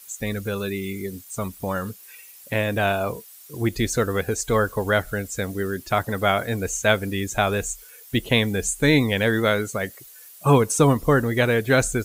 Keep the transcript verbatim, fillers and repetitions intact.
sustainability in some form. And uh, we do sort of a historical reference, and we were talking about in the seventies how this became this thing, and everybody was like, oh, it's so important, we got to address this